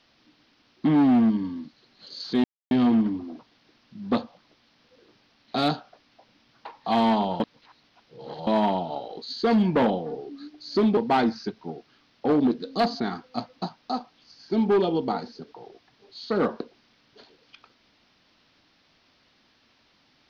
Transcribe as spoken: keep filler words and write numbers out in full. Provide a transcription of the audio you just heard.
m, sim, b, a, oh, oh, symbol, symbol bicycle. O with the uh sound, uh, uh, uh, symbol of a bicycle. Syrup.